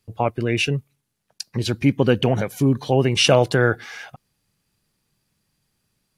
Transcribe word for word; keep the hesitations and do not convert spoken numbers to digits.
population. These are people that don't have food, clothing, shelter,